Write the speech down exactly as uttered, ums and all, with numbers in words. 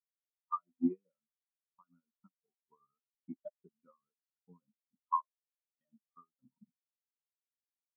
idea of primary temples were the Epidaurus, Corinth, and Corinth, and Pergamum.